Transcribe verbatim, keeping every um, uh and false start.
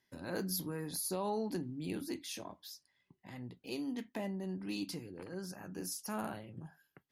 Records were sold in music shops and independent retailers at this time.